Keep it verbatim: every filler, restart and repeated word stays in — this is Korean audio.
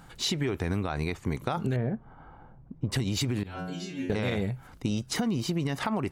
십이월 되는 거 아니겠습니까? 네. 이천이십일 년. 이십일 년. 네. 네. 이천이십이 년 삼월이